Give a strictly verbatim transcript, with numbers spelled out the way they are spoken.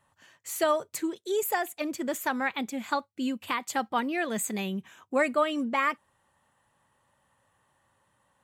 So to ease us into the summer and to help you catch up on your listening, we're going back